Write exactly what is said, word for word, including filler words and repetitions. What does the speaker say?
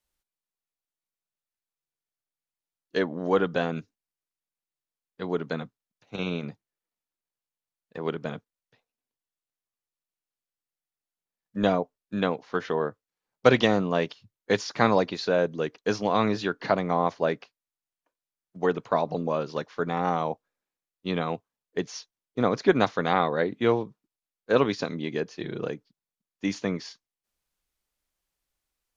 It would have been, it would have been a pain. It would have been a, no, no, for sure. But again, like, it's kind of like you said, like, as long as you're cutting off, like, where the problem was, like, for now, you know, it's, you know, it's good enough for now, right? You'll, it'll be something you get to. Like, these things